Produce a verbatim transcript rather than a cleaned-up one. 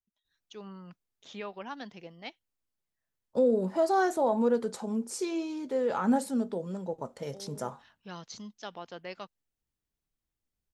좀 기억을 하면 되겠네? 어, 회사에서 아무래도 정치를 안 할 수는 또 없는 것 같아, 오, 진짜. 야, 진짜 맞아. 내가